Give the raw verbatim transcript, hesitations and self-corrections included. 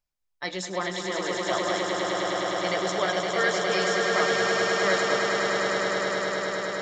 I just wanted to know what it felt like. And it was one of the first cases, probably the first one.